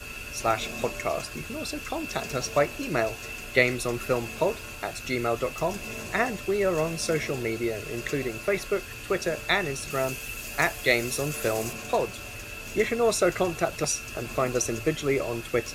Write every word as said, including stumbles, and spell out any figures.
slash podcast. You can also contact us by email, gamesonfilmpod at gmail dot com, and we are on social media, including Facebook, Twitter, and Instagram at gamesonfilmpod. You can also contact us and find us individually on Twitter